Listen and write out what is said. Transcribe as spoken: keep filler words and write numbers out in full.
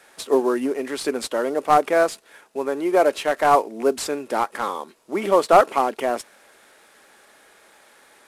or were you interested in starting a podcast? Well, then you got to check out Libsyn dot com. We host our podcast